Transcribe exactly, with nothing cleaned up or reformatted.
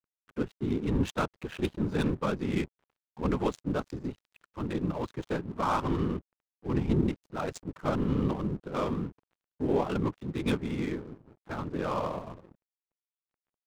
durch die Innenstadt geschlichen sind, weil sie im Grunde wussten, dass sie sich von den ausgestellten Waren ohnehin nichts leisten können und ähm, wo alle möglichen Dinge wie Fernseher,